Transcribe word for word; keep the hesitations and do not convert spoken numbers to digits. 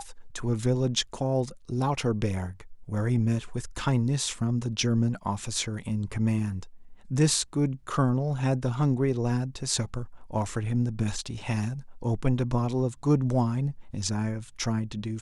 to a village called Lauterberg, where he met with kindness from the German officer in command. This good colonel had the hungry lad to supper, offered him the best he had, opened a bottle of good wine, as I have tried to do